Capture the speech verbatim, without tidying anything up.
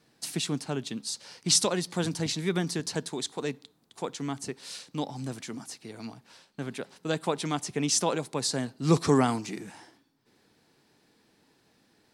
artificial intelligence. He started his presentation. Have you ever been to a TED Talk? It's quite, they, quite dramatic. Not, I'm never dramatic here, am I? Never, but they're quite dramatic. And he started off by saying, look around you.